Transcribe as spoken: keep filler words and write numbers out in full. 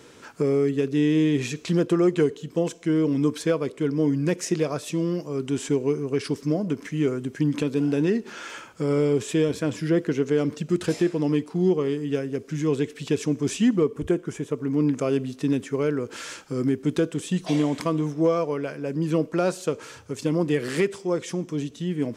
Euh, il y a des climatologues qui pensent qu'on observe actuellement une accélération de ce réchauffement depuis, depuis une quinzaine d'années. Euh, c'est, c'est un sujet que j'avais un petit peu traité pendant mes cours et il y a, il y a plusieurs explications possibles. Peut-être que c'est simplement une variabilité naturelle, euh, mais peut-être aussi qu'on est en train de voir la, la mise en place euh, finalement des rétroactions positives et en